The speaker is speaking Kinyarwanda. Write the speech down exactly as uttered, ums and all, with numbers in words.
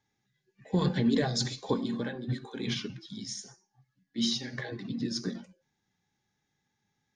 Konka birazwi ko ihorana ibikoresho byiza, bishya kandi bigezweho.